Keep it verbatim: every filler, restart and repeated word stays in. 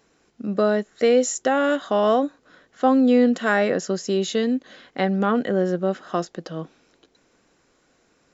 Bethesda Hall Fong Yun Thai Association and Mount Elizabeth Hospital